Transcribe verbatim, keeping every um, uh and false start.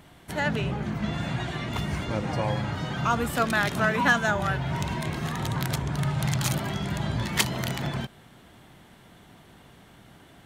It's heavy. That's all. I'll be so mad because I already have that one.